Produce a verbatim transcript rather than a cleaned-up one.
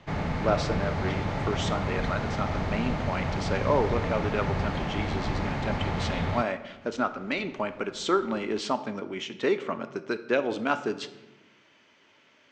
lesson every first Sunday in Lent. It's not the main point to say, oh, look how the devil tempted Jesus, he's going to tempt you the same way. That's not the main point, but it certainly is something that we should take from it, that the devil's methods